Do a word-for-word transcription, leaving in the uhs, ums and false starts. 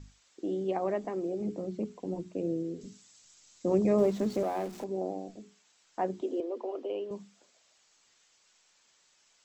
y ahora también, entonces como que, según yo, eso se va como adquiriendo, como te digo.